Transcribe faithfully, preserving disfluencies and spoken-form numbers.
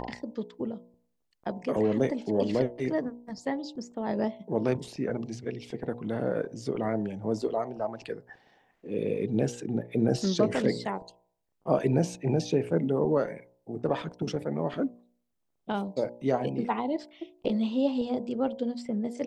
اخد بطولة بجد. والله حتى الف- والله الفكرة نفسها مش مستوعباها. والله بصي، انا بالنسبه لي الفكره كلها الذوق العام، يعني هو الذوق العام اللي عمل كده. آه، الناس الناس البطل شايفاه. الشعبي. اه الناس الناس شايفاه اللي هو وتبع حاجته وشايفه ان هو حلو، اه انت يعني. عارف ان هي هي دي برضو نفس الناس